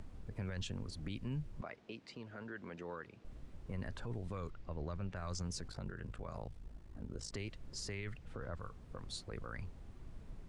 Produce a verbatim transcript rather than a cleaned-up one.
The convention was beaten by eighteen hundred majority in a total vote of eleven thousand six hundred twelve, and the state saved forever from slavery.